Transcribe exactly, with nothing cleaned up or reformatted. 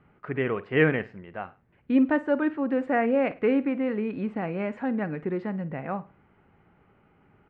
그대로 재현했습니다. 임파서블 푸드사의 데이비드 리 이사의 설명을 들으셨는데요.